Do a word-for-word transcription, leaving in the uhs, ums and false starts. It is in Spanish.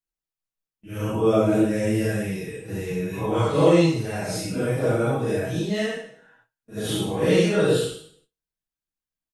Yo no puedo hablarle a ella de, de, de cómo estoy, ya simplemente hablamos de la niña, de su colegio, de su